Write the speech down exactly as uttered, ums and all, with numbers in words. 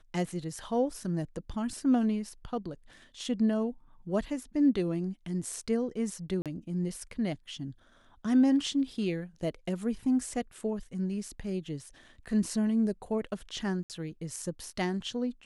as it is wholesome that the parsimonious public should know what has been doing and still is doing in this connection, I mention here that everything set forth in these pages concerning the Court of Chancery is substantially